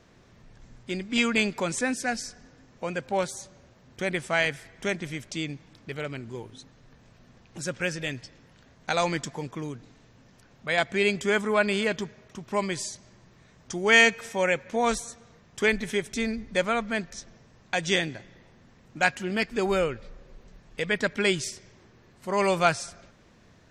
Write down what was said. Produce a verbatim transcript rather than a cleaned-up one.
in building consensus on the post twenty fifteen development goals. Mister President, allow me to conclude by appealing to everyone here to, to promise to work for a post twenty fifteen development agenda that will make the world a better place for all of us